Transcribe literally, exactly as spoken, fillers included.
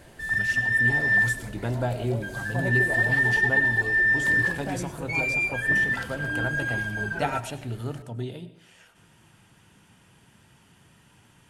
امشيكوا فيها وبوسط الجبال بقى ايه، وعمالين نلف يمين وشمال، وبص بتفادي صخره تلاقي صخره في وشك. فاهم الكلام ده كان ممتعه بشكل غير طبيعي.